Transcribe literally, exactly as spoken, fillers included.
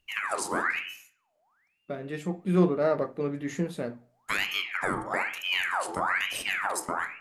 Bence çok güzel olur ha. Bak bunu bir düşün sen.